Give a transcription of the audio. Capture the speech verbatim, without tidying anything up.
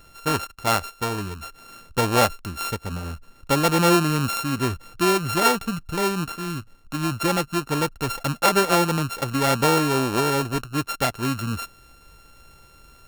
first-class foliage, the lofty sycamore, the Lebanonian cedar, the exalted plane tree, the eugenic eucalyptus, and other ornaments of the arboreal world with which that region